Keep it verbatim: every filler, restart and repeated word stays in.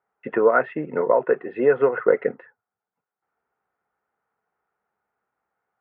Situatie nog altijd zeer zorgwekkend.